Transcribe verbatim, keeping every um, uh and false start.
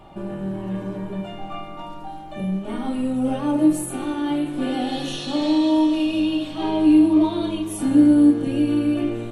And now you're out of sight, yeah, show me how you want it to be.